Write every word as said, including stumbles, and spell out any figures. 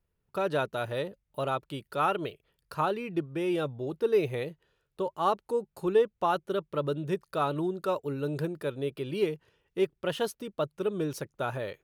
का जाता है और आपकी कार में खाली डिब्बे या बोतलें हैं, तो आपको खुले पात्र प्रबंधित कानून का उल्लंघन करने के लिए एक प्रशस्ति पत्र मिल सकता है।